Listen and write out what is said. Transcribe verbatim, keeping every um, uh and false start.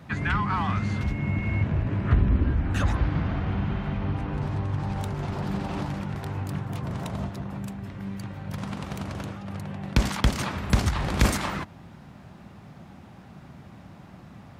is now ours. Come on.